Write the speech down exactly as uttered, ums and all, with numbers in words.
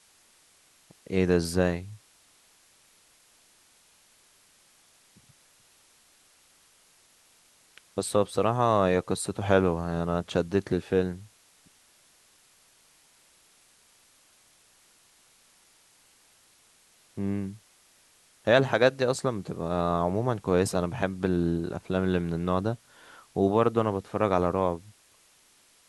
ايه ده ازاي؟ بس هو بصراحة هي قصته حلوة، يعني انا اتشدت للفيلم. امم هي الحاجات دي اصلا بتبقى عموما كويسة، انا بحب الافلام اللي من النوع ده. وبرضه انا بتفرج على رعب.